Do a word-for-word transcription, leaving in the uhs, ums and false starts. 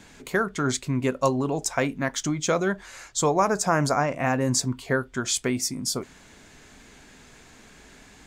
Characters can get a little tight next to each other, so a lot of times I add in some character spacing. So